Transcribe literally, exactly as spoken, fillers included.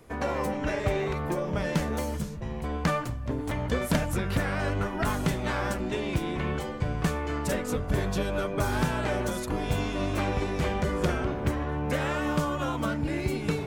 Don't make romance, 'cause that's the kind of rockin' I need. Takes a pinch and a bite and a squeeze.